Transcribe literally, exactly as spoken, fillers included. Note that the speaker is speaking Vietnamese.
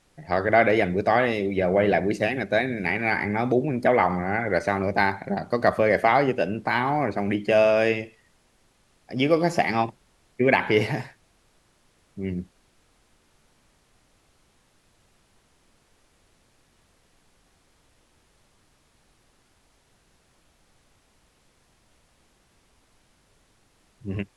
Thôi cái đó để dành bữa tối đi, bây giờ quay lại buổi sáng là tới nãy nó ăn nói bún ăn cháo lòng rồi đó, rồi sao nữa ta, rồi có cà phê cà pháo với tỉnh táo rồi xong đi chơi. Ở dưới có khách sạn không? Chưa có đặt gì á. Ừ. Ừ.